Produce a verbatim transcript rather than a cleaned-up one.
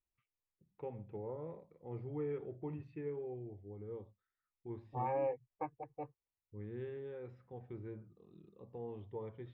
comme toi. On jouait aux policiers, aux voleurs aussi. Ouais, Oui, ce qu'on faisait. Attends, je dois réfléchir.